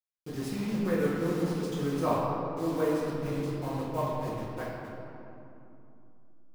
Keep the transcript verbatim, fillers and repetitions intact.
The decision whether illness is to result always depends upon the positive factor.